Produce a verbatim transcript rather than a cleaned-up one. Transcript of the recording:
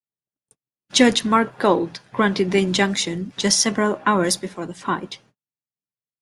Judge Mark Gold granted the injunction just several hours before the fight.